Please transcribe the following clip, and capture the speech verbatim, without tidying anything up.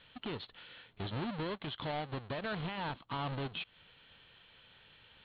His new book is called The Better Half on the